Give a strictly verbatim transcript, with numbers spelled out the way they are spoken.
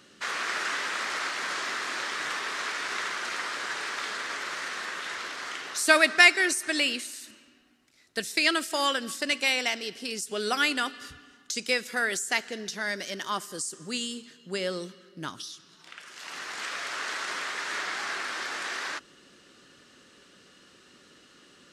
So it beggars belief that Fianna Fáil and Fine Gael M E Ps will line up to give her a second term in office. We will not.